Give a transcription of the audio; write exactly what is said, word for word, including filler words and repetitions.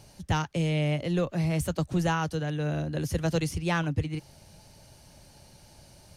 Eh, lo, è stato accusato dal, dall'osservatorio siriano per i diritti